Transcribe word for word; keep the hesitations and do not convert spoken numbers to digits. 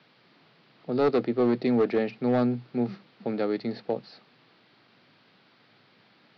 Although the people waiting were drenched, no one moved from their waiting spots.